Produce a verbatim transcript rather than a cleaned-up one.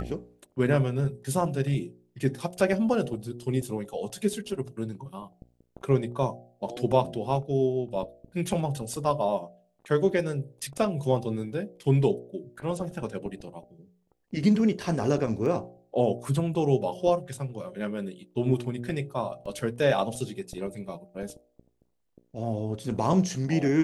그죠? 왜냐면은 그 사람들이 이게 갑자기 한 번에 돈, 돈이 들어오니까 어떻게 쓸 줄을 모르는 거야. 그러니까 막 도박도 하고 막 흥청망청 쓰다가 결국에는 직장 그만뒀는데 돈도 없고 그런 상태가 돼버리더라고. 이긴 돈이 다 날아간 거야? 어, 그 정도로 막 호화롭게 산 거야. 왜냐면은 이- 너무 돈이 크니까 어, 절대 안 없어지겠지 이런 생각으로 해서. 어, 진짜 마음 준비를